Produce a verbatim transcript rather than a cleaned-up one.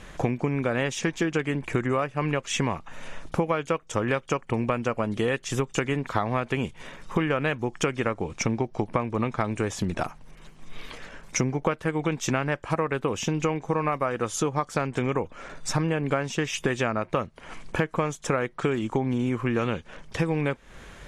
공군 간의 실질적인 교류와 협력 심화, 포괄적 전략적 동반자 관계의 지속적인 강화 등이 훈련의 목적이라고 중국 국방부는 강조했습니다. 중국과 태국은 지난해 팔월에도 신종 코로나 바이러스 확산 등으로 삼 년간 실시되지 않았던 팰컨 스트라이크 이천이십이 훈련을 태국 내